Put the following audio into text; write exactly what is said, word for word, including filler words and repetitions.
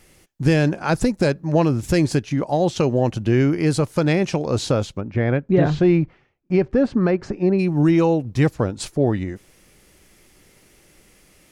then I think that one of the things that you also want to do is a financial assessment, Janet, yeah. to see if this makes any real difference for you.